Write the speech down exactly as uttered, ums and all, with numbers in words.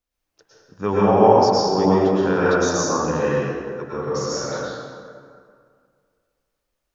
The walls will turn someday, the girl said.